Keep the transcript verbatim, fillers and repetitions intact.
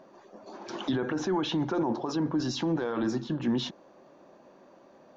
Il a placé Washington en troisième position derrière les équipes du Michigan.